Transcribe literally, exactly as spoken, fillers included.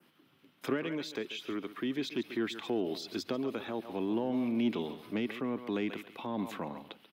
Threading the stitch through the previously pierced holes is done with the help of a long needle made from a blade of palm frond.